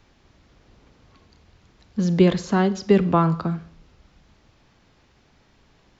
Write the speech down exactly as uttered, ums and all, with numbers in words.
сбер сайт сбербанка